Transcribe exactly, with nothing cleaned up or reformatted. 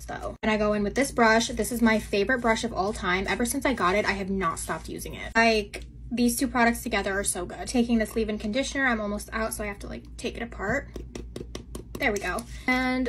though. And I go in with this brush. This is my favorite brush of all time. Ever since I got it, I have not stopped using it. Like, these two products together are so good. Taking this leave-in conditioner, I'm almost out, so I have to like take it apart. There we go. And